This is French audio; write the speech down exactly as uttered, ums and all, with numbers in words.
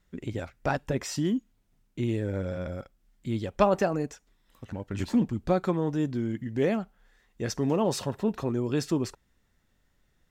et il n'y a pas de taxi, et il euh, n'y a pas Internet. Je me rappelle du coup, on ne peut pas commander de Uber, et à ce moment-là, on se rend compte qu'on est au resto, parce